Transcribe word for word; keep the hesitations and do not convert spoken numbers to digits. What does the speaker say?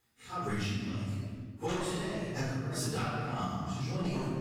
Operation Link. Vote today at Progressive dot com to join the